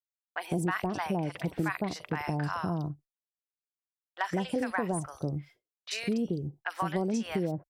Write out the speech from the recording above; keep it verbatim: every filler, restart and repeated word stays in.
when his, when his back, back leg had been fractured by a car. car. Luckily, Luckily for Rascal, Judy, a volunteer